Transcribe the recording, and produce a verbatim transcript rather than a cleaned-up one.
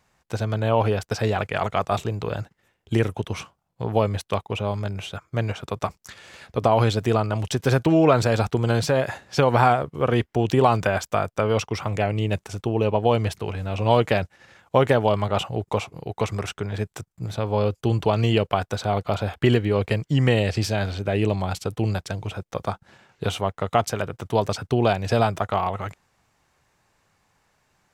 että se menee ohi ja sitten sen jälkeen alkaa taas lintujen lirkutus voimistua, kun se on mennyt se, mennyt se tota, tota ohi se tilanne. Mutta sitten se tuulen seisahtuminen, niin se, se on vähän riippuu tilanteesta, että joskushan käy niin, että se tuuli jopa voimistuu siinä. Jos on oikein, oikein voimakas ukkos, ukkosmyrsky, niin sitten se voi tuntua niin jopa, että se alkaa se pilvi oikein imee sisäänsä sitä ilmaa, ja sä tunnet sen, kun se, tota, jos vaikka katselet, että tuolta se tulee, niin selän takaa alkaa